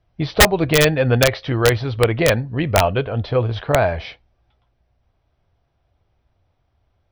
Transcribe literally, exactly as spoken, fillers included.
He stumbled again in the next two races, but again rebounded until his crash.